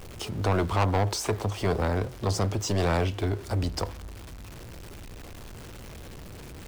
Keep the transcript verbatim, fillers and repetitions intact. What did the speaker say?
dans le Brabant septentrional, dans un petit village de habitants.